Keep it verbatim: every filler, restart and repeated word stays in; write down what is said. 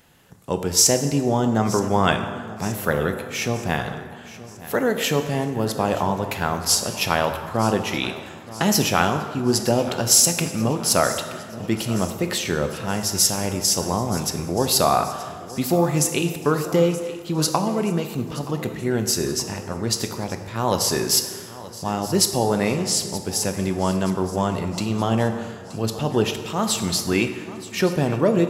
Opus seventy-one, number one, by Frédéric Chopin. Frédéric Chopin was by all accounts a child prodigy. As a child, he was dubbed a second Mozart and became a fixture of high society salons in Warsaw. Before his eighth birthday, he was already making public appearances at aristocratic palaces. While this Polonaise, Opus seventy-one, number one in D minor, was published posthumously, Chopin wrote it